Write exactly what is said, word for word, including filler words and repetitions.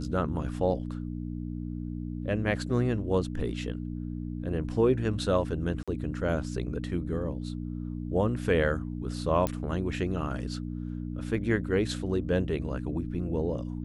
It's not my fault." And Maximilian was patient, and employed himself in mentally contrasting the two girls, one fair, with soft, languishing eyes, a figure gracefully bending like a weeping willow,